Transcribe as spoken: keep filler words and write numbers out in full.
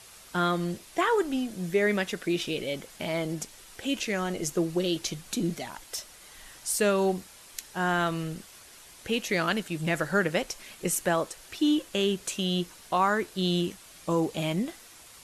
um, that would be very much appreciated. And Patreon is the way to do that. So um, Patreon, if you've never heard of it, is spelled P A T R E O N.